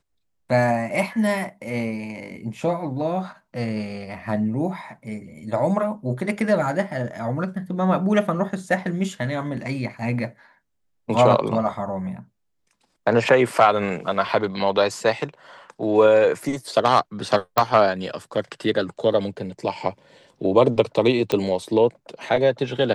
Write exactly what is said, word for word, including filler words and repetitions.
فاحنا آه ان شاء الله آه هنروح آه العمرة، وكده كده بعدها عمرتنا هتبقى مقبولة، فنروح الساحل مش هنعمل اي حاجة ان شاء غلط الله. ولا حرام يعني. انا شايف فعلا، انا حابب موضوع الساحل. وفي بصراحه بصراحه يعني افكار كتيره للقرى ممكن نطلعها، وبرضك طريقه المواصلات حاجه تشغلك.